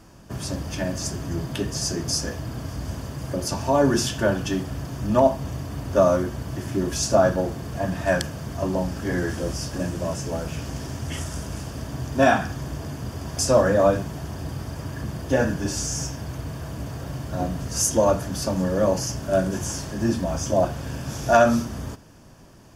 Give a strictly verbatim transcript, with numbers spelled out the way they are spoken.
percent chance that you'll get seed set. But it's a high risk strategy, not though if you're stable and have a long period of splendid isolation. Now, sorry, I gathered this um, slide from somewhere else, and it's, it is my slide. Um,